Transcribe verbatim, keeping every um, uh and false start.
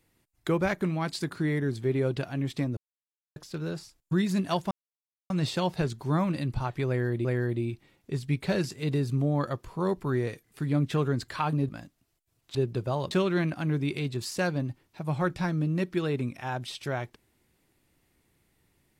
Go back and watch the creator's video to understand the context of this. The reason Elf on the Shelf has grown in popularity is because it is more appropriate for young children's cognitive development. Children under the age of seven have a hard time manipulating abstract